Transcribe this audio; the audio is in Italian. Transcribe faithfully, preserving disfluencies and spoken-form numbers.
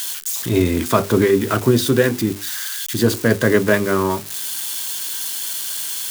E il fatto che alcuni studenti ci si aspetta che vengano